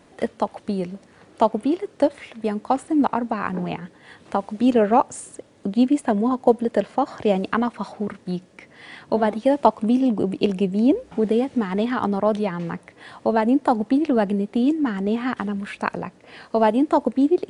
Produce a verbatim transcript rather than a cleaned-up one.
التقبيل. تقبيل الطفل بينقسم لأربع أنواع. تقبيل الرأس، دي بيسموها قبلة الفخر، يعني أنا فخور بيك. وبعد كده تقبيل الجبين، وديت معناها أنا راضي عنك. وبعدين تقبيل الوجنتين، معناها أنا مشتاق لك. وبعدين تقبيل